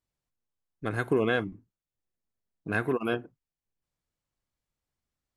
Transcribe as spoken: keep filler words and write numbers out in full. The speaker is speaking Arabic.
ما انا هاكل وانام. انا هاكل وانام.